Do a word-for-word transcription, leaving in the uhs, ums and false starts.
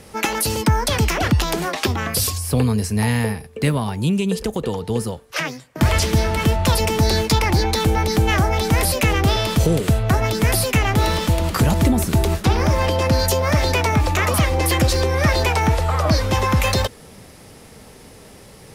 そうなんですね。では人間に一言をどうぞ。はい。ほう。食らってます？